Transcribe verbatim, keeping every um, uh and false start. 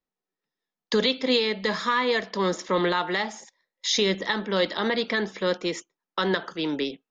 To recreate the higher tones from "Loveless", Shields employed American flautist Anna Quimby.